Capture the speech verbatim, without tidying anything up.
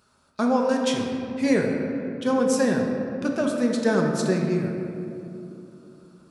I won't let you. Here, Joe and Sam, put those things down and stay here.